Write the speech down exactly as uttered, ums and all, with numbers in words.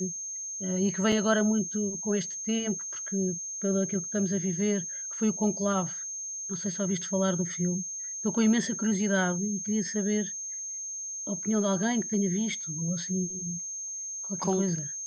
uh, e que vem agora muito com este tempo, porque pelo aquilo que estamos a viver, que foi o Conclave. Não sei se ouviste falar do filme. Estou com imensa curiosidade e queria saber a opinião de alguém que tenha visto, ou assim, qualquer Com, coisa.